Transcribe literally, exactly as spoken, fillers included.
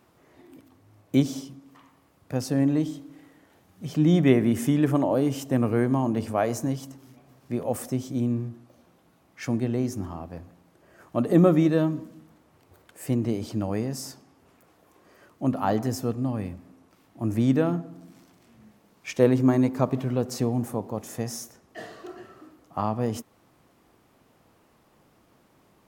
Ich persönlich, ich liebe wie viele von euch den Römer und ich weiß nicht, wie oft ich ihn schon gelesen habe. Und immer wieder finde ich Neues und Altes wird neu. Und wieder stelle ich meine Kapitulation vor Gott fest, aber ich